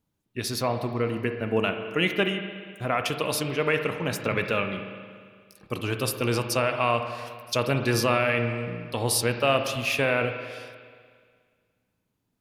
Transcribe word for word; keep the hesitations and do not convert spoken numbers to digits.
jestli se vám to bude líbit nebo ne. Pro některý hráče to asi může být trochu nestravitelný, protože ta stylizace a třeba ten design toho světa, příšer